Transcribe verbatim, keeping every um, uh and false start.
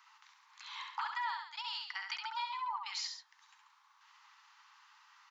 Куда, Дрейка, ты меня любишь?